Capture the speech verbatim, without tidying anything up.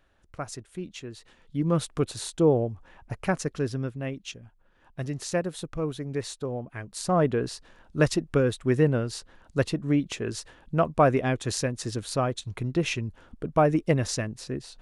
placid features, you must put a storm, a cataclysm of nature, and instead of supposing this storm outside us, let it burst within us, let it reach us, not by the outer senses of sight and condition, but by the inner senses.